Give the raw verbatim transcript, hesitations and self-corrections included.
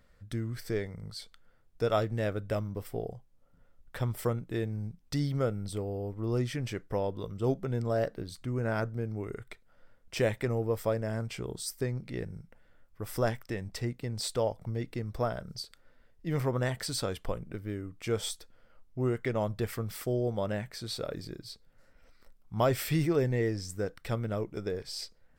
do things that I've never done before. Confronting demons or relationship problems, opening letters, doing admin work, checking over financials, thinking, reflecting, taking stock, making plans. Even from an exercise point of view, just working on different form on exercises. My feeling is that coming out of this,